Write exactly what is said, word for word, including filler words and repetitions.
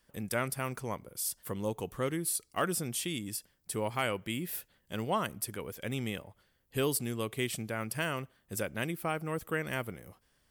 in downtown Columbus. From local produce, artisan cheese, to Ohio beef, and wine to go with any meal. Hill's new location downtown is at ninety-five North Grant Avenue.